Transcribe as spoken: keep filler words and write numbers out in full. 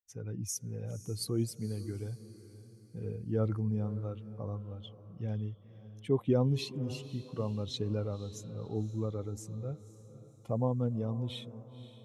Mesela ismine hatta soy ismine göre, eee, yargılayanlar falan var. Yani çok yanlış ilişki kuranlar şeyler arasında, olgular arasında. Tamamen yanlış